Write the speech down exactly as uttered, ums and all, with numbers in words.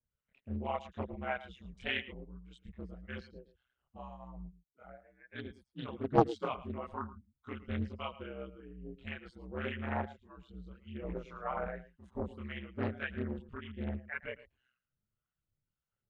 and watch a couple matches from TakeOver just because I missed it. Um, and it's, you know, the good stuff. You know, I've heard good things about the, the Candice LeRae match versus uh, Io Shirai. Of course, the main event that year was pretty damn epic.